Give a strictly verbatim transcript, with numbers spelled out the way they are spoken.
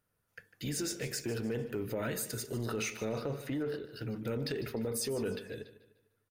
Dieses Experiment beweist, dass unsere Sprache viel redundante Information enthält.